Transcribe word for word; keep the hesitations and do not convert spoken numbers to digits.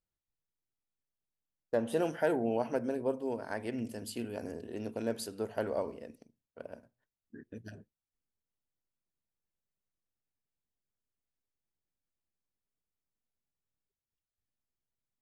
تمثيلهم حلو، واحمد مالك برضو عاجبني تمثيله يعني، لانه كان لابس الدور حلو قوي يعني. ف...